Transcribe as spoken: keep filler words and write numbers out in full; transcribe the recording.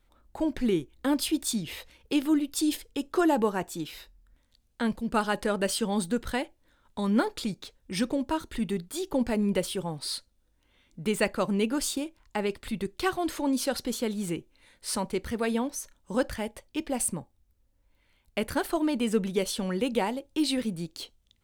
complet, intuitif, évolutif et collaboratif. Un comparateur d'assurance de prêt? En un clic, je compare plus de dix compagnies d'assurance. Des accords négociés avec plus de quarante fournisseurs spécialisés, santé-prévoyance, retraite et placement. Être informé des obligations légales et juridiques.